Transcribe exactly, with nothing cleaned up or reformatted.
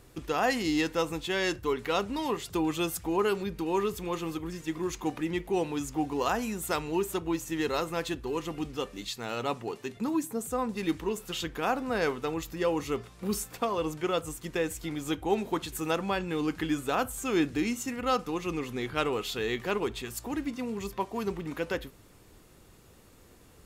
Да, и это означает только одно, что уже скоро мы тоже сможем загрузить игрушку прямиком из Гугла, и само собой сервера, значит, тоже будут отлично работать. Новость на самом деле просто шикарная, потому что я уже устал разбираться с китайским языком, хочется нормальную локализацию, да и сервера тоже нужны хорошие. Короче, скоро, видимо, уже спокойно будем катать